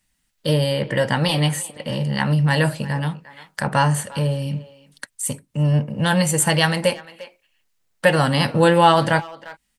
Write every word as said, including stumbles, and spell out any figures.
Eh, pero también es eh, la misma lógica, ¿no? Capaz, eh, sí, n- no necesariamente, perdón, eh, vuelvo a otra.